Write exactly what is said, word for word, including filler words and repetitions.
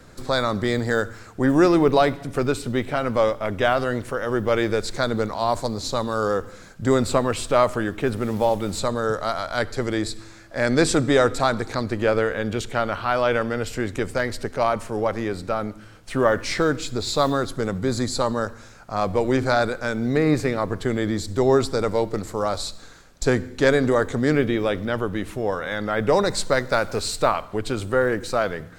Plan on being here. We really would like for this to be kind of a, a gathering for everybody that's kind of been off on the summer or doing summer stuff, or your kids been involved in summer uh, activities. And this would be our time to come together and just kind of highlight our ministries, give thanks to God for what he has done through our church this summer. It's been a busy summer, uh, but we've had amazing opportunities, doors that have opened for us to get into our community like never before. And I don't expect that to stop, which is very exciting.